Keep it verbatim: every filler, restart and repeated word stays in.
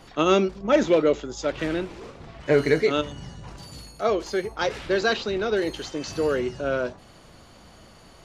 Um, might as well go for the suck cannon. Okay, okay. Uh, oh, so I, there's actually another interesting story. Uh,